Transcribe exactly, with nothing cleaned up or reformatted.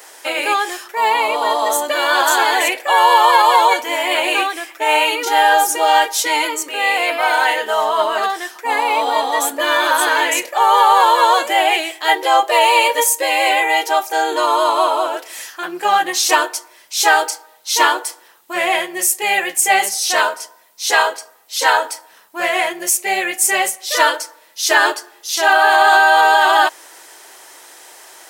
We're gonna pray all when the Spirit says pray. All day, we're gonna pray angels watching me, my Lord. We're gonna pray all when the Spirit says pray. All day, and obey the Spirit of the Lord. I'm gonna shout, shout, shout, when the Spirit says shout, shout, shout, when the Spirit says shout, shout, shout.